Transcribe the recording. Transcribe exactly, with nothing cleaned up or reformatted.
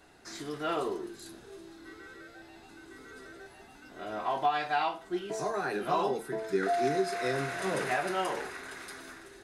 Two of those. Uh, I'll buy a vowel, please. All right, a vowel. Oh. There is an O. We have an O.